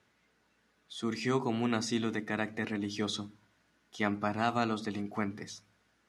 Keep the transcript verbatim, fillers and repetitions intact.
Surgió como un asilo de carácter religioso, que amparaba a los delincuentes.